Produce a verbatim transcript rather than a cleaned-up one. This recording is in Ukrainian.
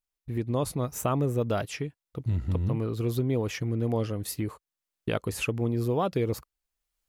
відносно саме задачі. Тобто, uh-huh. тобто ми зрозуміло, що ми не можемо всіх якось шаблонізувати і роз...